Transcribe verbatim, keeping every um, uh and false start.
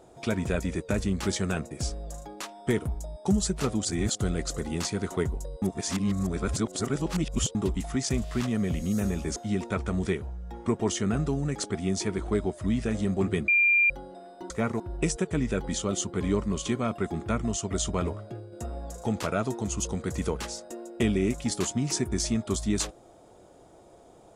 claridad y detalle impresionantes. Pero, ¿cómo se traduce esto en la experiencia de juego? y FreeSync Premium eliminan el des y el tartamudeo, proporcionando una experiencia de juego fluida y envolvente. Garro, esta calidad visual superior nos lleva a preguntarnos sobre su valor, comparado con sus competidores. L X dos mil setecientos diez